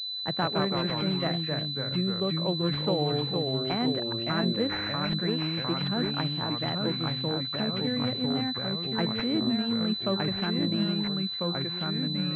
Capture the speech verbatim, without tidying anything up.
I thought we were going to see that do look oversold, and on this screen, because I have that oversold criteria in there, I did mainly focus on the name.